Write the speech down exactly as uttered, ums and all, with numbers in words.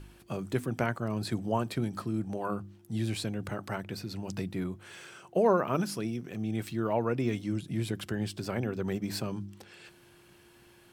of different backgrounds who want to include more user-centered practices in what they do. Or honestly, I mean, if you're already a user experience designer, there may be some